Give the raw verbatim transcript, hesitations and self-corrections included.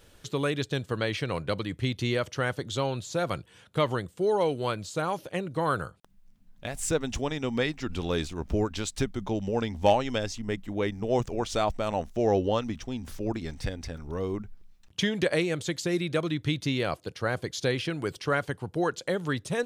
The latest information on W P T F Traffic Zone seven, covering four oh one South and Garner. At seven twenty, no major delays to report, just typical morning volume as you make your way north or southbound on four oh one between forty and ten ten Road. Tune to A M six eighty W P T F, the traffic station with traffic reports every ten